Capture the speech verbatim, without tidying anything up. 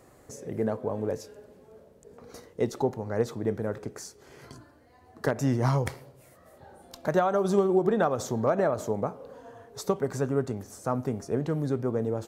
egenda kuwangula ki ekikopo nga lesikubira penalty kicks kati awo kati awana obuzibu buli n'abasumba bane abasumba stop exaggerating some things ebintu ebizo byoga ne